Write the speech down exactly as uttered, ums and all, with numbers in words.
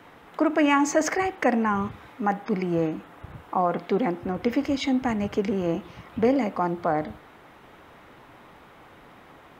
कृपया सब्सक्राइब करना मत भूलिए और तुरंत नोटिफिकेशन पाने के लिए बेल आइकॉन पर